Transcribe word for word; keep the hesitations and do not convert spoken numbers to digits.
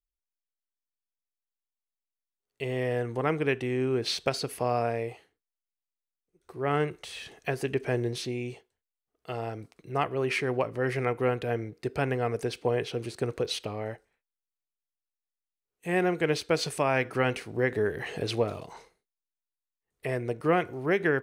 And what I'm going to do is specify Grunt as a dependency. I'm not really sure what version of Grunt I'm depending on at this point, so I'm just going to put star. And I'm going to specify Grunt rigor as well. And the Grunt rigor